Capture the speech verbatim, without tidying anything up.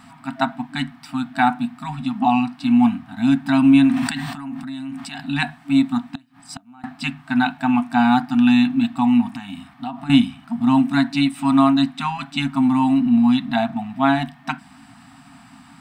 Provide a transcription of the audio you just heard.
กตับปกิจทวยกาปิกรุยบอลจิมอนหรือตรเมียนกิจพรมเปรียงเจและปีปฏิสมาชิกคณะกรรมการตนเลเมกองโนเตดอปีกำรงประจิโฟนอนได้โจเจียกำรงมวยได้บ่งไว้ตัก